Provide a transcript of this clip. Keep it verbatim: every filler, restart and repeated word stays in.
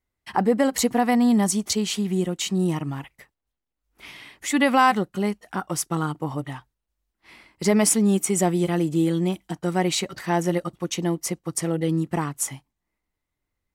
aby byl připravený na zítřejší výroční jarmark. Všude vládl klid a ospalá pohoda. Řemeslníci zavírali dílny a tovaryši odcházeli odpočinout si po celodenní práci.